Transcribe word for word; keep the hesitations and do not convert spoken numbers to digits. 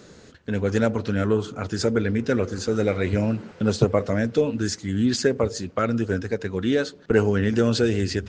en el cual tienen la oportunidad los artistas belemitas, los artistas de la región de nuestro departamento, de inscribirse, participar en diferentes categorías, prejuvenil de once a diecisiete